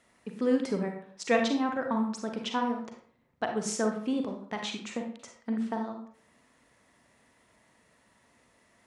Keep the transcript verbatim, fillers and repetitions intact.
He flew to her, stretching out her arms like a child, but was so feeble that she tripped and fell.